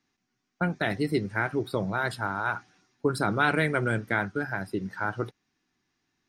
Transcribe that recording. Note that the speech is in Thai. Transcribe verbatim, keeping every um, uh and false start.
ตั้งแต่ที่สินค้าถูกส่งล่าช้า คุณสามารถเร่งดำเนินการเพื่อหาสินค้าทดแทน